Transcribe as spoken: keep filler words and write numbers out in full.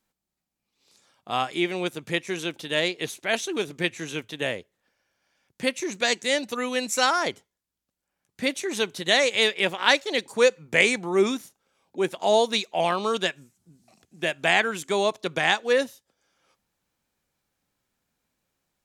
Uh, even with the pitchers of today, especially with the pitchers of today. Pitchers back then threw inside. Pitchers of today, if, if I can equip Babe Ruth with all the armor that that batters go up to bat with,